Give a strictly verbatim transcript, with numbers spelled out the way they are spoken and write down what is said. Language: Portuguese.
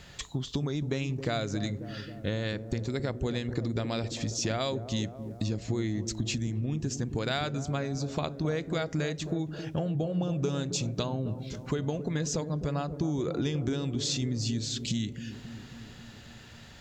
costuma ir bem em casa. Ele, é, tem toda aquela polêmica do gramado artificial que já foi discutida em muitas temporadas, mas o fato é que o Atlético é um bom mandante, então foi bom começar o campeonato lembrando os times disso, que